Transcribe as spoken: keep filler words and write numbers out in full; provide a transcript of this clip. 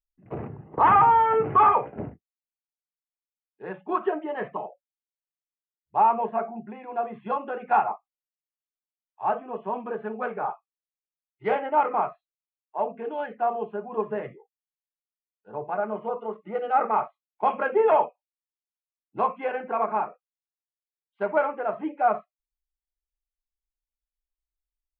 ¡Alto! Escuchen bien esto. Vamos a cumplir una misión delicada. Hay unos hombres en huelga. Tienen armas, aunque no estamos seguros de ello. Pero para nosotros tienen armas. ¿Comprendido? No quieren trabajar. Se fueron de las fincas